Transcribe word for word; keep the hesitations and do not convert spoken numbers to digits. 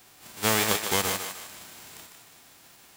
very hot water.